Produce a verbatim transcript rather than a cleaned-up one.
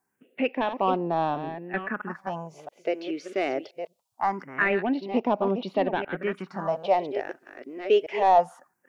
pick up on um, a couple of things that you said. And I wanted to pick up on what you said about the digital agenda, because